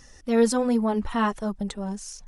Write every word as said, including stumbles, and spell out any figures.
There is only one path open to us.